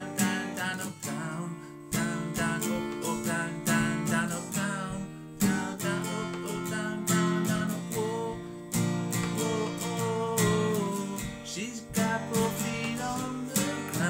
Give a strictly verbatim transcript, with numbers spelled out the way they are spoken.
down, down, up, down, down, down, up, up, down, down, down, up, down, down, down, up, up, down, down, down, up, whoa, whoa, oh. She's got both feet on the ground.